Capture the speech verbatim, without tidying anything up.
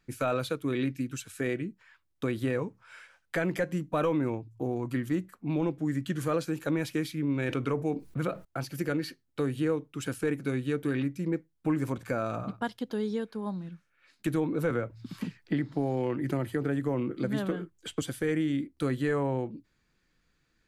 η θάλασσα του Ελίτη ή του Σεφέρι, το Αιγαίο. Κάνει κάτι παρόμοιο ο Γκυλβίκ, μόνο που η δική του θάλασσα δεν έχει καμία σχέση με τον τρόπο. Βέβαια, αν σκεφτεί κανείς, το Αιγαίο του Σεφέρι και το Αιγαίο του Ελίτη είναι πολύ διαφορετικά. Υπάρχει και το Αιγαίο του Όμηρου. Και το, βέβαια. Λοιπόν, ή των αρχαίων τραγικών. Δηλαδή, στο, στο Σεφέρι το Αιγαίο